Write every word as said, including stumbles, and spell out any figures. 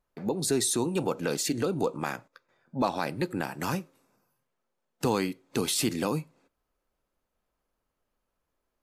bỗng rơi xuống như một lời xin lỗi muộn màng. Bà Hoài nức nở nói: Tôi, tôi xin lỗi.